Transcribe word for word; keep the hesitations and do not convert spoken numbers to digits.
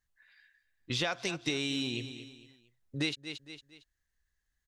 Já tentei deixar